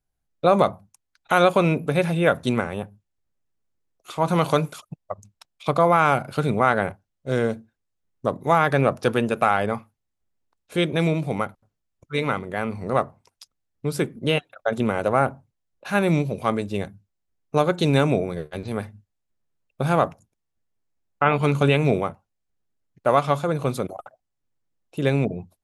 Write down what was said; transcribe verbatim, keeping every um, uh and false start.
แล้วแบบอ่ะแล้วคนประเทศไทยที่แบบกินหมาเนี่ยเขาทำไมคนแบบเขาก็ว่าเขาถึงว่ากันอะเออแบบว่ากันแบบจะเป็นจะตายเนาะคือในมุมผมอะเลี้ยงหมาเหมือนกันผมก็แบบรู้สึกแย่กับการกินหมาแต่ว่าถ้าในมุมของความเป็นจริงอะเราก็กินเนื้อหมูเหมือนกันใช่ไหมแล้วถ้าแบบบางคนเขาเลี้ยงหมูอะแต่ว่าเขาแค่เป็นคนส่วนน้อยที่เลี้ยงหมู